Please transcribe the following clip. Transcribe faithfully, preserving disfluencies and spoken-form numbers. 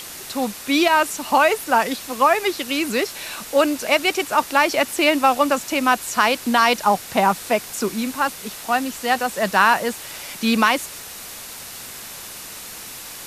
Tobias Häusler. Ich freue mich riesig. Und er wird jetzt auch gleich erzählen, warum das Thema Zeitneid auch perfekt zu ihm passt. Ich freue mich sehr, dass er da ist. Die meisten